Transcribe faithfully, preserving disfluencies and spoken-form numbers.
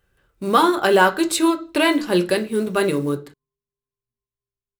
ماہ علاقہٕ چھُ ترٛٮ۪ن حلقن ہُنٛد بنیومُت۔